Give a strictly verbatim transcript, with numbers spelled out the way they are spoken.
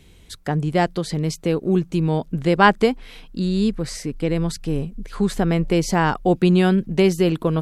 candidatos en este último debate y pues queremos que justamente esa opinión desde el conocimiento